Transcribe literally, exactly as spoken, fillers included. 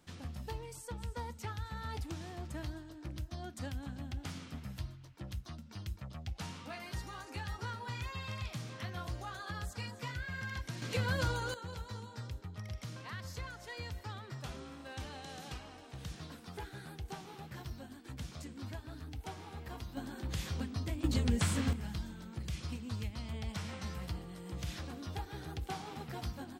But very soon the tide will turn, will turn. When it won't go away, and no one else can guide you. I shelter you from thunder. Run for cover, to run for cover. When danger is around, yeah. Run for cover.